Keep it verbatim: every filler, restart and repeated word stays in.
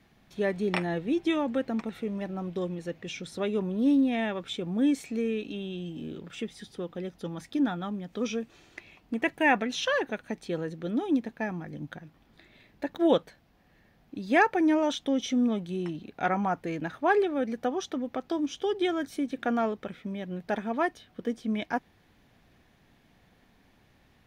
Я отдельное видео об этом парфюмерном доме запишу, свое мнение, вообще мысли и вообще всю свою коллекцию Москина. Она у меня тоже не такая большая, как хотелось бы, но и не такая маленькая. Так вот, я поняла, что очень многие ароматы нахваливают для того, чтобы потом что делать все эти каналы парфюмерные? Торговать вот этими